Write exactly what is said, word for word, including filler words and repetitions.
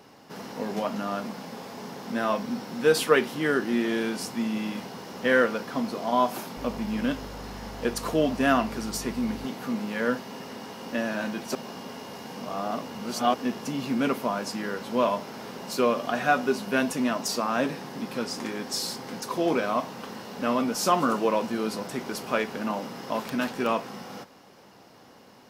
or whatnot. Now this right here is the air that comes off of the unit. It's cooled down because it's taking the heat from the air, and it's uh, it dehumidifies the air as well. So I have this venting outside because it's it's cold out. Now in the summer, what I'll do is I'll take this pipe and I'll I'll connect it up